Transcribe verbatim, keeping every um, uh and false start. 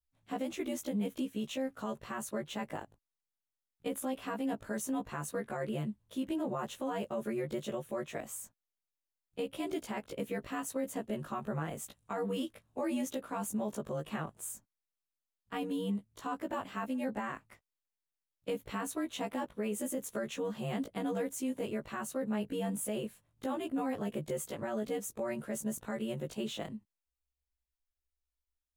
have introduced a nifty feature called Password Checkup. It's like having a personal password guardian, keeping a watchful eye over your digital fortress. It can detect if your passwords have been compromised, are weak, or used across multiple accounts. I mean, talk about having your back. If Password Checkup raises its virtual hand and alerts you that your password might be unsafe, don't ignore it like a distant relative's boring Christmas party invitation.